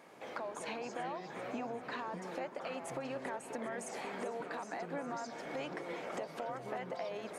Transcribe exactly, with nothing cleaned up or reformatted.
Calls Haybell. You will cut fat aids for your customers. They will come every month, pick the four fat aids